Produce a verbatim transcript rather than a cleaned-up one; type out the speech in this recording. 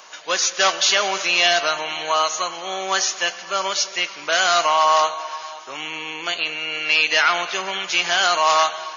واستغشوا ثيابهم وأصروا واستكبروا استكبارا ثم إني دعوتهم جهارا